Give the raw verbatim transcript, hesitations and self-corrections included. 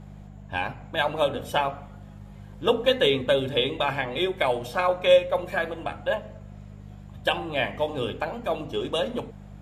Hả? Mấy ông hơn được sao? Lúc cái tiền từ thiện bà Hằng yêu cầu sao kê công khai minh bạch đó, trăm ngàn con người tấn công chửi bới nhục